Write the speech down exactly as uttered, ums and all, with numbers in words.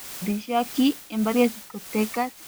Dice aquí en varias discotecas